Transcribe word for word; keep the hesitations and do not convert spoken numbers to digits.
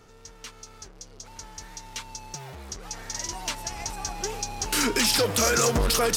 Ich glaub, Tyler One schreit